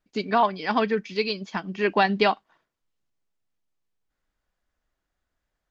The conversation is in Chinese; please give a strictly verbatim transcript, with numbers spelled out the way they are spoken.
警告你，然后就直接给你强制关掉。